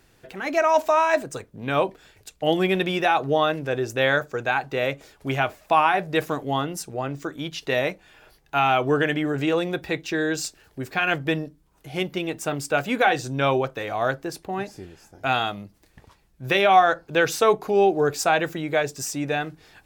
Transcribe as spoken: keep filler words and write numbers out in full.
Can I get all five? It's like, nope. It's only gonna be that one that is there for that day. We have five different ones, one for each day. Uh, we're gonna be revealing the pictures. We've kind of been hinting at some stuff. You guys know what they are at this point. I've seen this thing. Um, they are, they're so cool. We're excited for you guys to see them.